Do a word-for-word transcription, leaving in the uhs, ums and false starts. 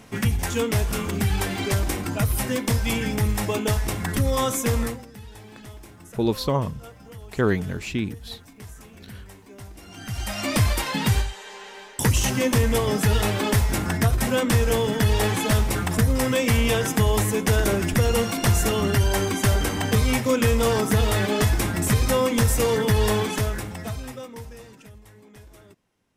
هیچ جا ندیدم رفته بودی اون بالا تو آسمون. Full of song, carrying their sheaves. خوشگل نازم بقرم رازم خونه ای از قاصدک برات بسازم ای گل نازم صدای سازم.